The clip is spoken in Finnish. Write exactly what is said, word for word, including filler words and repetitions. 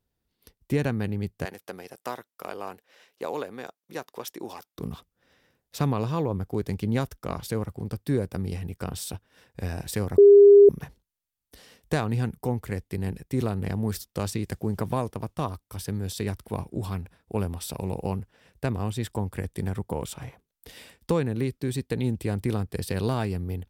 Tiedämme nimittäin, että meitä tarkkaillaan ja olemme jatkuvasti uhattuna. Samalla haluamme kuitenkin jatkaa seurakuntatyötä mieheni kanssa seurakuntamme. Tämä on ihan konkreettinen tilanne ja muistuttaa siitä, kuinka valtava taakka se myös se jatkuva uhan olemassaolo on. Tämä on siis konkreettinen rukousaihe. Toinen liittyy sitten Intian tilanteeseen laajemmin.